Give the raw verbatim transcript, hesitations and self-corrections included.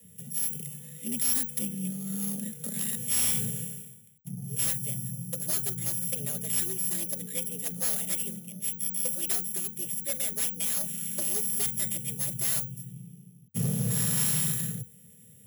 and accepting your olive branch. Captain, the quantum processing nodes are showing signs of increasing temporal energy leakage. If we don't stop the experiment right now, the whole sector could be wiped out.